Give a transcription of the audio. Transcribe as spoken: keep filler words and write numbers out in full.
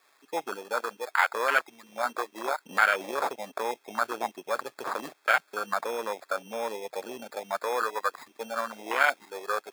que logró atender a toda la comunidad en dos días, maravilloso, con todos, con más de veinticuatro especialistas, dermatólogos, oftalmólogos, otorrinos, traumatólogos, para que se entiendan una idea, y logró